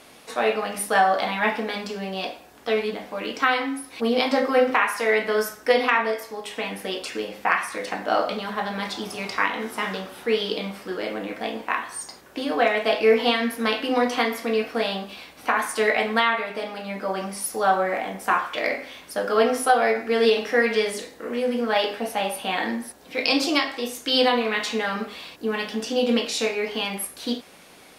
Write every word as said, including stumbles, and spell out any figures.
while you're going slow, and I recommend doing it thirty to forty times. When you end up going faster, those good habits will translate to a faster tempo, and you'll have a much easier time sounding free and fluid when you're playing fast. Be aware that your hands might be more tense when you're playing faster and louder than when you're going slower and softer. So going slower really encourages really light, precise hands. If you're inching up the speed on your metronome, you want to continue to make sure your hands keep